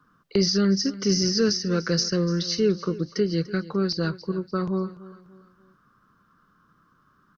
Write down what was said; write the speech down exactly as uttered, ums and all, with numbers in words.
Izo nzitizi zose bagasaba urukiko gutegeka ko zakurwaho.